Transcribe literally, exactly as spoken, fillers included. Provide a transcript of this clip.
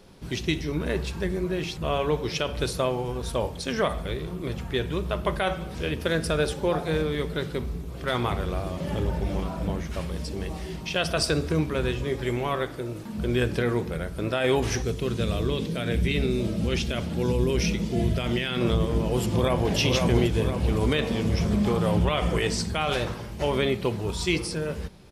Câștigi un meci, te gândești la locul șapte sau, sau opt. Se joacă, e un meci pierdut, dar păcat diferența de scor, că eu cred că prea mare la felul cum m-au jucat băieții mei. Și asta se întâmplă, deci nu e prima oară când, când e întreruperea. Când ai opt jucători de la lot care vin, ăștia pololoșii cu Damian, au zburat vreo cincisprezece mii de kilometri, nu știu câte ori au vrut, cu escale, au venit obosiți.